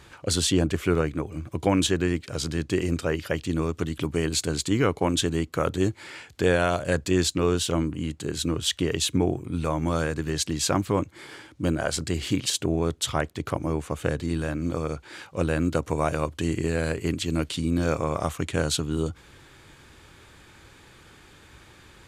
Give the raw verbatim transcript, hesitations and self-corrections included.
Og så siger han, det flytter ikke nålen. Og grunden til, det ikke, altså det, det ændrer ikke rigtig noget på de globale statistikker, og grunden til, at det ikke gør det, det er, at det er sådan noget, som i, det sådan noget sker i små lommer af det vestlige samfund. Men altså det helt store træk, det kommer jo fra fattige lande, og, og lande, der er på vej op, det er Indien og Kina og Afrika og så videre.